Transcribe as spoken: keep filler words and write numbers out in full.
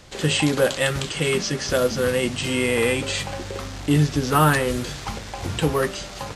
Toshiba M K six thousand eight G A H is designed to work